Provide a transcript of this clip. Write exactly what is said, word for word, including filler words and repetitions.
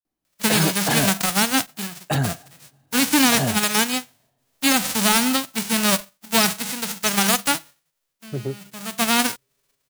A mí sí me ves en Alemania, ibas sudando, diciendo, buah, estoy siendo súper malota, uh-huh. por no pagar